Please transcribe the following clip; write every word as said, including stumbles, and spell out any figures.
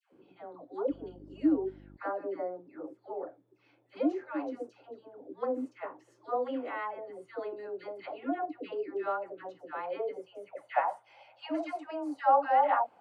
you know, looking at you rather than your floor. Then try just taking one step, slowly add in the silly movements, and you don't have to bait your dog as much as I did to see success. He was just doing so good after